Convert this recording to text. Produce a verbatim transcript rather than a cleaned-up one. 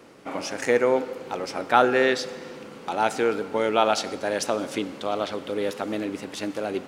Al consejero, a los alcaldes, Palacios de Puebla, a la secretaria de Estado, en fin, todas las autoridades, también el vicepresidente de la